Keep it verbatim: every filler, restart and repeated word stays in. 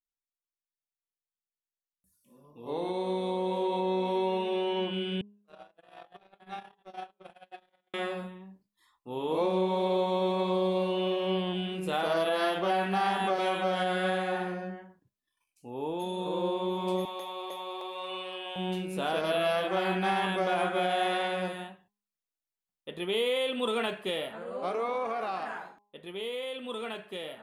வெற்றிவேல் முருகனுக்கு அரோகரா. வெற்றிவேல் முருகனுக்கு